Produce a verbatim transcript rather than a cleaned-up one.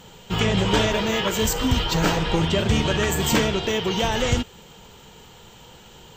Que no muera me vas a escuchar, porque arriba desde el cielo te voy a alentar.